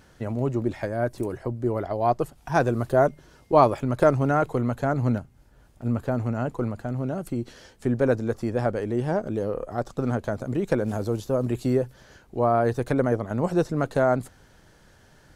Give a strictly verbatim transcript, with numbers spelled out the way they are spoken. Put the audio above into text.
يموج بالحياة والحب والعواطف. هذا المكان واضح، المكان هناك والمكان هنا، المكان هناك والمكان هنا في في البلد التي ذهب إليها، اللي أعتقد أنها كانت أمريكا لأنها زوجته أمريكية، ويتكلم أيضا عن وحدة المكان.